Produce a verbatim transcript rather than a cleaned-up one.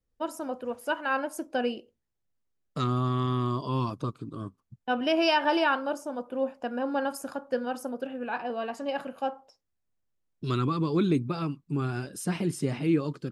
مرسى مطروح صح، احنا على نفس الطريق. اه اه اعتقد اه. طب ليه هي غالية عن مرسى مطروح؟ طب ما هما نفس خط مرسى مطروح بالعقل، ولا عشان هي اخر خط؟ ما انا بقى بقول لك بقى، ما ساحل سياحيه اكتر